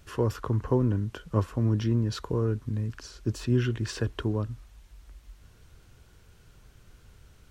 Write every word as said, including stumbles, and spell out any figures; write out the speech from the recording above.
fourth component of homogeneous coordinates, it's usually set to one.